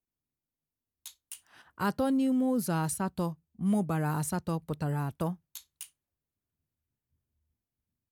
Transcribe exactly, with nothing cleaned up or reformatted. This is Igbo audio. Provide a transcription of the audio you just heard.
Atọ n'ime ụzọ asatọ mụbara asatọ pụtara atọ.